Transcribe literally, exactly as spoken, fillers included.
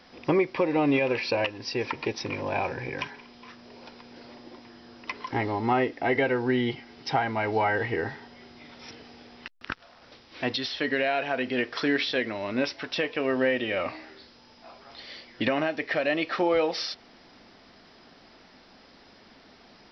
Let me put it on the other side and see if it gets any louder here. Hang on, my I gotta re-tie my wire here. I just figured out how to get a clear signal on this particular radio. You don't have to cut any coils.